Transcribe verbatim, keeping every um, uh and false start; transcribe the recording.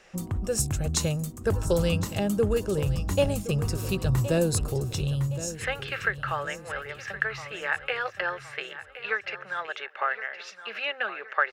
The stretching, the pulling, and the wiggling, anything to fit on those cool jeans. Thank you for calling Williams and Garcia L L C, your technology partners. If you know your party